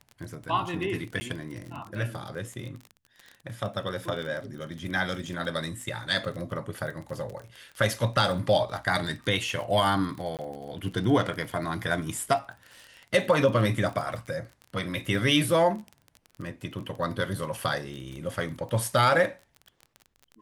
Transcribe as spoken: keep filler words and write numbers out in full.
Esatto, non Fave c'è niente di pesce né verdi? niente. Ah, Le bello. fave, sì. È fatta con le fave verdi, l'originale, originale valenziana, e poi comunque la puoi fare con cosa vuoi. Fai scottare un po' la carne, il pesce o, am- o tutte e due perché fanno anche la mista, e poi dopo metti da parte. Poi metti il riso, metti tutto quanto il riso, lo fai, lo fai un po' tostare,